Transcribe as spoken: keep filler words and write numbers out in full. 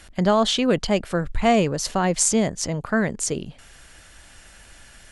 and all she would take for pay was five cents in currency.